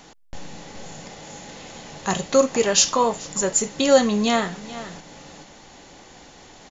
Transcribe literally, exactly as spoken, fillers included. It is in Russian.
артур пирожков зацепила меня